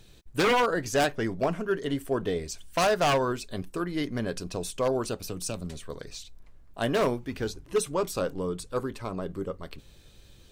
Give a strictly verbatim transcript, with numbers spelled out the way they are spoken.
There are exactly one hundred eighty-four days, five hours, and thirty-eight minutes until Star Wars Episode seven is released. I know because this website loads every time I boot up my computer.